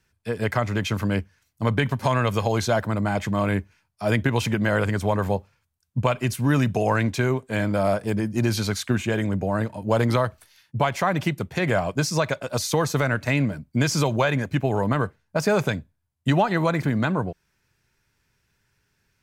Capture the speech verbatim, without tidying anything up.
a contradiction for me. I'm a big proponent of the holy sacrament of matrimony. I think people should get married. I think it's wonderful. But it's really boring too, and uh, it, it is just excruciatingly boring, weddings are. By trying to keep the pig out, this is like a, a source of entertainment. And this is a wedding that people will remember. That's the other thing. You want your wedding to be memorable.